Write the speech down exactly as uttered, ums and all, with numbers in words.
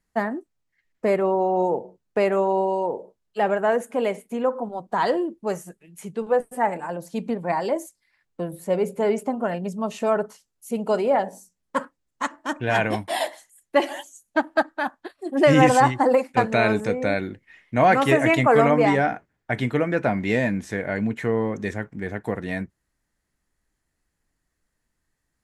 están, pero, pero la verdad es que el estilo como tal, pues si tú ves a, a los hippies reales, pues se viste, visten con el mismo short cinco días. Claro. De Sí, verdad, sí, Alejandro, total, sí. total. No, No aquí, sé si aquí en en Colombia. Colombia, aquí en Colombia también se- hay mucho de esa, de esa corriente.